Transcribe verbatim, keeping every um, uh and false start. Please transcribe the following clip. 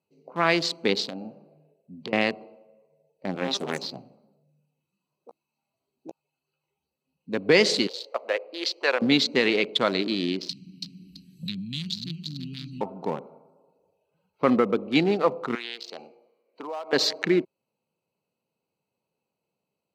Christ's passion, death, and resurrection. The basis of the Easter mystery actually is the mercy of God. From the beginning of creation, throughout the scripture,